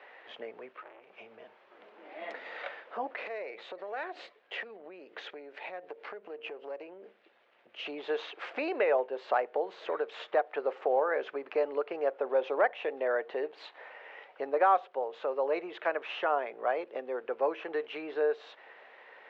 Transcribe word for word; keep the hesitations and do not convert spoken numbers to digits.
In his name we pray, amen. Okay, so the last two weeks we've had the privilege of letting Jesus' female disciples sort of step to the fore as we begin looking at the resurrection narratives in the Gospels. So the ladies kind of shine, right, in their devotion to Jesus,